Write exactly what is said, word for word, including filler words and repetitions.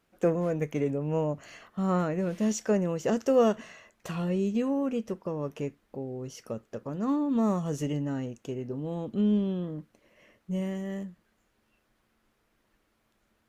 と思うんだけれども、はい、でも確かに美味しい。あとはタイ料理とかは結構美味しかったかな。まあ外れないけれども、うん、ね